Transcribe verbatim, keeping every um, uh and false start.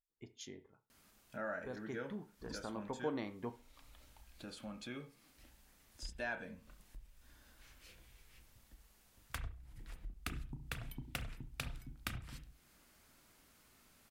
eccetera. All right, perché here we go. tutte Test stanno one, proponendo two. Test one, two. Stabbing.